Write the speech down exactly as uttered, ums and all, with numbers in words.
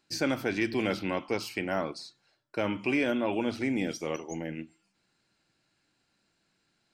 s'han afegit unes notes finals, que amplien algunes línies de l'argument.